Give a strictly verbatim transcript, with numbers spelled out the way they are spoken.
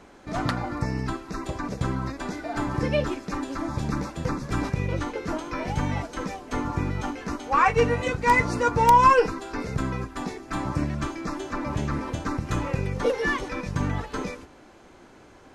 Why didn't you catch the ball?